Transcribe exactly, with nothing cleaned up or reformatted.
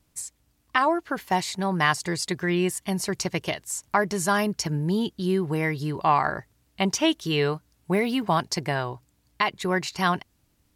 Our professional master's degrees and certificates are designed to meet you where you are and take you where you want to go. At Georgetown,